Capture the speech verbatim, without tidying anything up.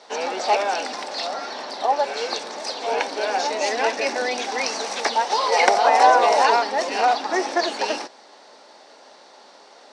Protecting all of you. And not give her any grief. This is my